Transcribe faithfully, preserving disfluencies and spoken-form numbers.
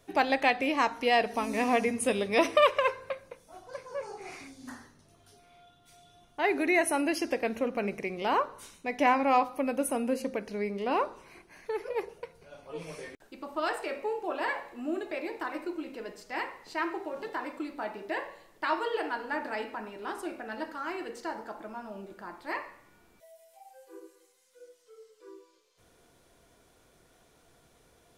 பல்ல காட்டி ஹாப்பியா இருப்பாங்க அப்படின்னு சொல்லுங்க. ஐ குடியா சந்தோஷத்தை கண்ட்ரோல் பண்ணிக்கிறீங்களா? நான் கேமரா ஆஃப் பண்ணதை சந்தோஷப்பட்டுருவீங்களா? இப்போ ஃபர்ஸ்ட் எப்பவும் போல மூணு பேரையும் தலைக்கு குளிக்க வச்சுட்டேன். ஷாம்பு போட்டு தலை குளிப்பாட்டிட்டு டவல்ல நல்லா ட்ரை பண்ணிடலாம். ஸோ இப்போ நல்லா காய வச்சுட்டு அதுக்கப்புறமா நான் உங்களுக்கு காட்டுறேன்.